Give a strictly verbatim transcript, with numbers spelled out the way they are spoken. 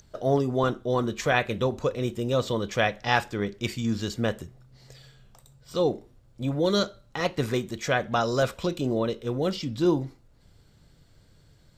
the only one on the track, and don't put anything else on the track after it if you use this method. So you want to activate the track by left clicking on it, and once you do,